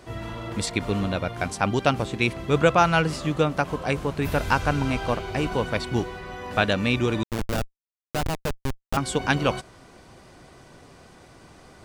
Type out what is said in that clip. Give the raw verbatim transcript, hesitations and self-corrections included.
Meskipun mendapatkan sambutan positif, beberapa analisis juga takut A I P O Twitter akan mengekor A I P O Facebook. Pada Mei dua ribu dua puluh delapan, langsung anjlok